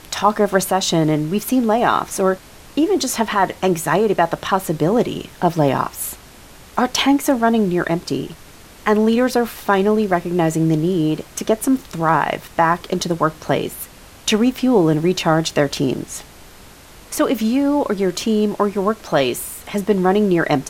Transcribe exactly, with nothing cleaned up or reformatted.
talk of recession and we've seen layoffs, or even just have had anxiety about the possibility of layoffs. Our tanks are running near empty, and leaders are finally recognizing the need to get some thrive back into the workplace to refuel and recharge their teams. So if you or your team or your workplace has been running near empty,